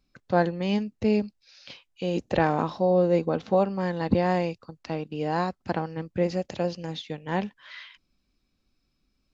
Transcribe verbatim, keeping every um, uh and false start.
Actualmente eh, trabajo de igual forma en el área de contabilidad para una empresa transnacional.